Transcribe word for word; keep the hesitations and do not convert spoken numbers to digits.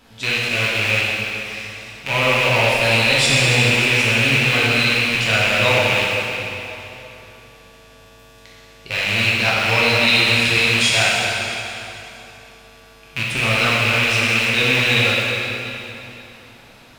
میتونه آدم به همین زمین بمونه